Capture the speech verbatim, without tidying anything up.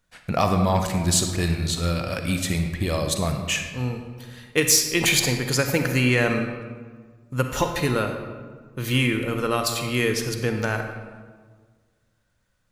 and other marketing disciplines are eating P R's lunch. Mm. It's interesting because I think the um, the popular view over the last few years has been that